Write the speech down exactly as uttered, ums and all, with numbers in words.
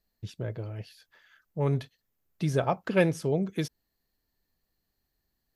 nicht mehr gerecht. Und diese Abgrenzung ist